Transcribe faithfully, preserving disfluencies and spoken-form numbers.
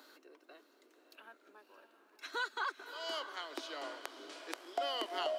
We doing today? I had microwave. Love House, y'all. It's Love House.